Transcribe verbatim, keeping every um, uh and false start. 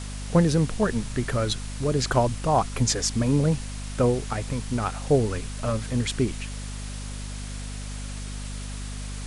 Point is important because what is called thought consists mainly, though I think not wholly, of inner speech.